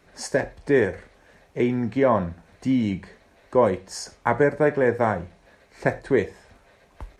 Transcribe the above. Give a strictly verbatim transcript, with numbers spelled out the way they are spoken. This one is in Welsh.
Stepdir, Eingion, Dug, Goets, Aberdaugleddau, Lletwyth.